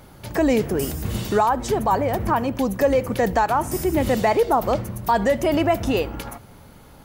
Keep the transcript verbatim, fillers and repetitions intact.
කළ යුතුයි. රාජ්‍ය බලය තනි පුද්ගලයෙකුට දරා සිටින්නට බැරි බව අද ටෙලිවැකියෙන්.